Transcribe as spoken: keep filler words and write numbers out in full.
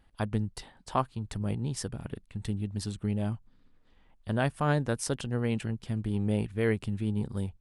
I'd been t- talking to my niece about it," continued Missus Greenough, "and I find that such an arrangement can be made very conveniently.